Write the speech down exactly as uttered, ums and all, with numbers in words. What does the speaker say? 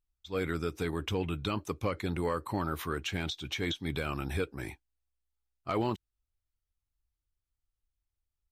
later that they were told to dump the puck into our corner for a chance to chase me down and hit me. I won't